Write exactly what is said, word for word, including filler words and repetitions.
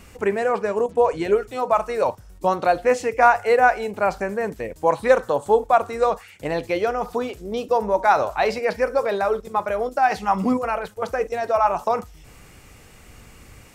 primeros de grupo y el último partido contra el C S K era intrascendente. Por cierto, fue un partido en el que yo no fui ni convocado. Ahí sí que es cierto que en la última pregunta es una muy buena respuesta y tiene toda la razón.